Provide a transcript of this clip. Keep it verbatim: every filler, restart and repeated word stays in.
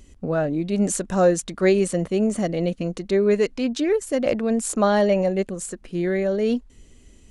"Well, you didn't suppose degrees and things had anything to do with it, did you?" said Edwin, smiling a little superiorly.